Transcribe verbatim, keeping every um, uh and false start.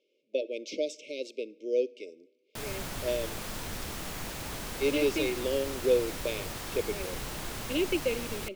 but when trust has been broken, um, it is a long road back, typically. And I think that even